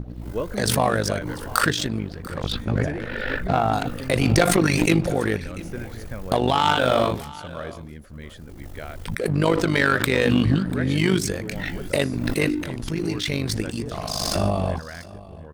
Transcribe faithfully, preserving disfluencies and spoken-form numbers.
Welcome as far as like Christian music goes. Okay. Uh, and he definitely imported a lot of summarizing the information that we've got North American mm-hmm. music, and it completely changed the ethos. Uh,